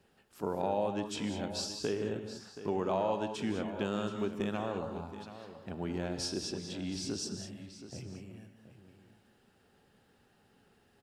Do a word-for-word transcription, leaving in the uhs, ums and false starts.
for all that you have said, Lord, all that you have done within our lives. And we ask this in Jesus' name. Amen.